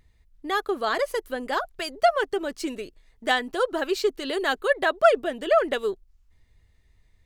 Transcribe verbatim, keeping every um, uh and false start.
నాకు వారసత్వంగా పెద్ద మొత్తం వచ్చింది, దాంతో భవిష్యత్తులో నాకు డబ్బు ఇబ్బందులు ఉండవు.